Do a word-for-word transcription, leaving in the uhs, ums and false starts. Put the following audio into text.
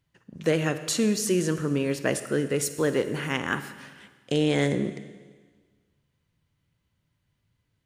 They have two season premieres, basically. They split it in half. And